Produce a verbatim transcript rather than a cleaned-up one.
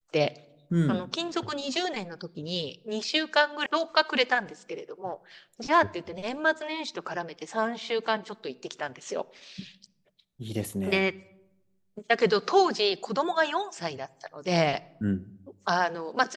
て、うあのん。勤続にじゅうねんの時ににしゅうかんぐらいとおかくれたんですけれども、じゃあって言って年末年始と絡めてさんしゅうかんちょっと行ってきたんですよ。いいですね。で、だけど当時子供がよんさいだったので、うん。あの、まあ、